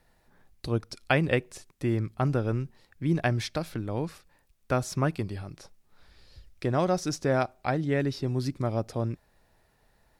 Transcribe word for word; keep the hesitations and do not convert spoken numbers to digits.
drückt ein Act dem anderen wie in einem Staffellauf das Mic in die Hand. Genau das ist der alljährliche Musikmarathon